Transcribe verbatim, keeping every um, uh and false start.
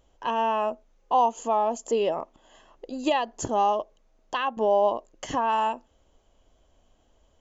uh, offers yet double ca